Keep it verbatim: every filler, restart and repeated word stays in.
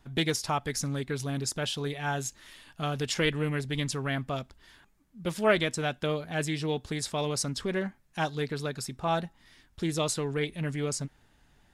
biggest topics in Lakers land, especially as uh, the trade rumors begin to ramp up. Before I get to that, though, as usual, please follow us on Twitter at Lakers Legacy Pod. Please also rate and review us on